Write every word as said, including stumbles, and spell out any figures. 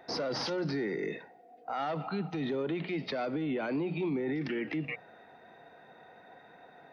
ससुर जी, आपकी तिजोरी की चाबी यानी कि मेरी बेटी